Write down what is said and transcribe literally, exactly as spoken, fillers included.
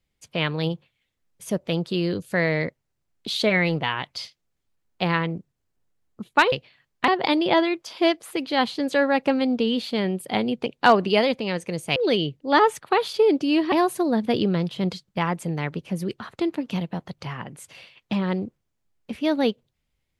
family. So thank you for sharing that. And finally, I have any other tips, suggestions, or recommendations? Anything? Oh, the other thing I was going to say. Last question. Do you? I also love that you mentioned dads in there because we often forget about the dads. And I feel like